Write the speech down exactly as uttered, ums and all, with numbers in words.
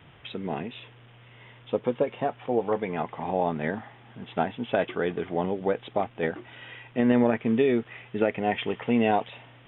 some mice. So I put that cap full of rubbing alcohol on there. It's nice and saturated. There's one little wet spot there. And then what I can do is I can actually clean out